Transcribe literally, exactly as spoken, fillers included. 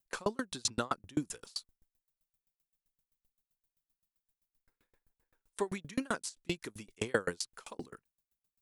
Color does not do this. For we do not speak of the air as colored,